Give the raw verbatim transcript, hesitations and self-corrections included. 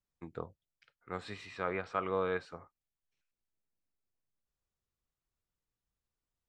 No sé si sabías algo de eso.